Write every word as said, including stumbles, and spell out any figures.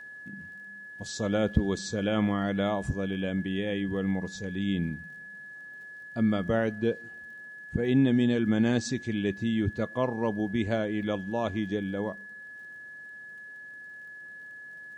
والصلاة والسلام على أفضل الأنبياء والمرسلين. أما بعد، فإن من المناسك التي يتقرب بها إلى الله جل وعلا